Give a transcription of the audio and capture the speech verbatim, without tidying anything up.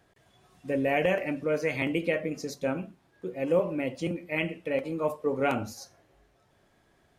The ladder employs a handicapping system to allow matching and tracking of programs.